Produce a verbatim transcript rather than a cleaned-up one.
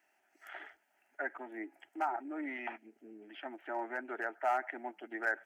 È così, ma noi diciamo stiamo vivendo realtà anche molto diverse